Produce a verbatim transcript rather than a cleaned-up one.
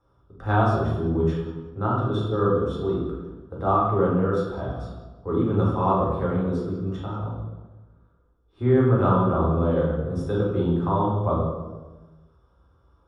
The passage through which, not to disturb their sleep, the doctor and nurse pass, or even the father carrying the sleeping child. Here Madame Danglars, instead of being calmed by the